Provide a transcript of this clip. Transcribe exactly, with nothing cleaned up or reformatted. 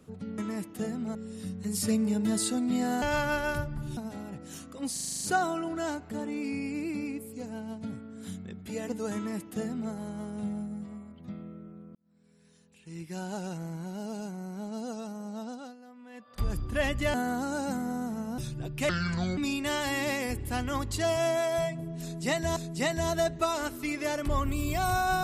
Enséñame a soñar con solo una caricia, me pierdo en este mar. Regálame tu estrella, la que ilumina esta noche, llena, llena de paz y de armonía.